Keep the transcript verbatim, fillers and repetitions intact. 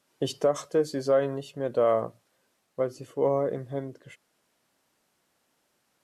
Ich dachte, Sie seien nicht mehr da, weil Sie vorher im Hemd gestanden haben.